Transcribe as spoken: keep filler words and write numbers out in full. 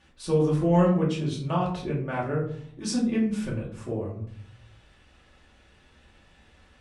So the form which is not in matter is an infinite form.